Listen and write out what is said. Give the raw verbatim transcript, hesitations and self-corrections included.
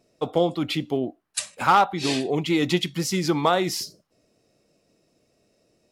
o ponto, tipo, rápido, onde a gente precisa mais